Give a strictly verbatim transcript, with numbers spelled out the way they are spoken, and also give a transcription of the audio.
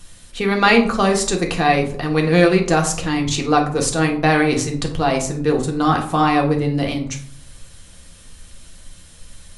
She remained close to the cave, and when early dusk came she lugged the stone barriers into place and built a night fire within the entrance.